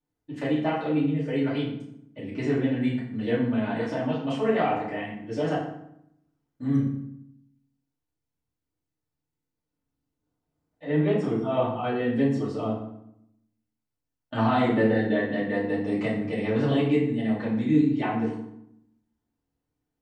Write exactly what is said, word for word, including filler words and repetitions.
الفريق تعرف تقول لي مين الفريق الوحيد اللي كسب البريمير ليج من غير ما يخسر أي ماتش؟ مشهوره دي أوي على فكره، يعني ده سؤال سهل. امم الانفينسيبلز، اه الانفينسيبلز اه. اه ده ده ده ده ده, ده, ده كان كان كان مثلا غريب جدا يعني، وكان بيجي عند